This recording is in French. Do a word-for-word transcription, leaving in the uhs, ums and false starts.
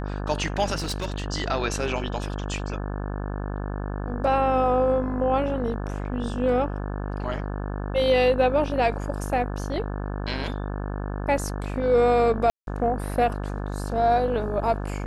Quand tu penses à ce sport, tu te dis: «Ah ouais, ça j'ai envie d'en faire tout de suite là». Bah, heu, moi j'en ai plusieurs. Ouais. Mais, heu, d'abord j'ai la course à pied Mmh mh. parce que, heu, bah, je peux en faire toute seule, heu, à pu